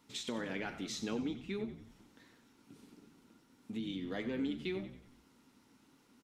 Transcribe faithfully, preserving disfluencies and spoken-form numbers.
story, I got the Snow Mikyu, the regular Mikyu,